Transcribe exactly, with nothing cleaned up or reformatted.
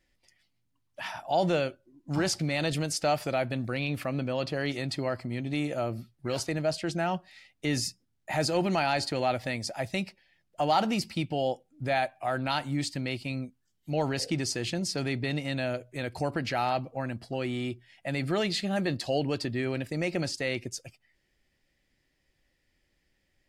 all the risk management stuff that I've been bringing from the military into our community of real estate investors now is, has opened my eyes to a lot of things. I think a lot of these people that are not used to making more risky decisions. So they've been in a, in a corporate job or an employee, and they've really kind of been told what to do. And if they make a mistake, it's like,